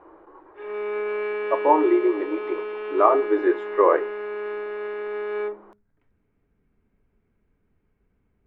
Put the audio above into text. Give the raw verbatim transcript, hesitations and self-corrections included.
Upon leaving the meeting, Lal visits Troy.